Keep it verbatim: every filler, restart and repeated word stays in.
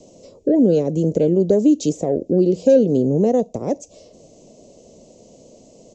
Unuia dintre Ludovicii sau Wilhelmii numerotați